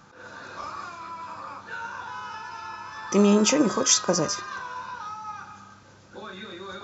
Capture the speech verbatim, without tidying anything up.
ты мне ничего не хочешь сказать